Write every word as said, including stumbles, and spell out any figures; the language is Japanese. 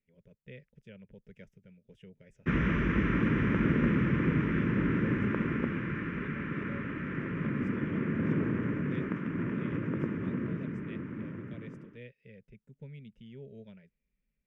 にわたってこちらのポッドキャストでもご紹介させていただきます。で、えー、ブカレストで、えー、テックコミュニティをオーガナイズ